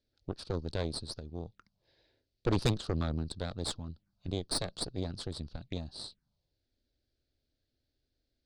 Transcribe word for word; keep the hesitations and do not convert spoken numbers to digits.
which fill the days as they walk. But he thinks for a moment about this one, and he accepts that the answer is in fact yes.